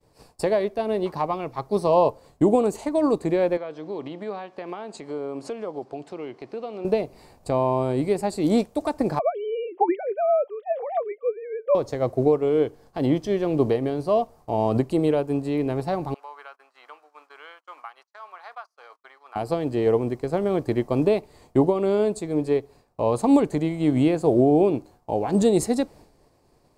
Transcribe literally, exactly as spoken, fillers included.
제가 일단은 이 가방을 바꾸서 요거는 새 걸로 드려야 돼 가지고 리뷰할 때만 지금 쓰려고 봉투를 이렇게 뜯었는데, 저 이게 사실 이 똑같은 가방 제가 그거를 한 일주일 정도 매면서 어, 느낌이라든지 그다음에 사용 방법이라든지 이런 부분들을 좀 많이 체험을 해봤어요. 그리고 나서 이제 여러분들께 설명을 드릴 건데, 요거는 지금 이제 어, 선물 드리기 위해서 온 어, 완전히 새 제품